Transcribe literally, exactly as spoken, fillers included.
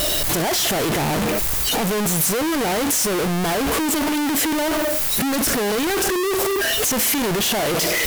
Das war egal. Aber wenn es so leid so im Maulkuselring gefühlt hat, mit geleerd genoeg, ze viel Bescheid.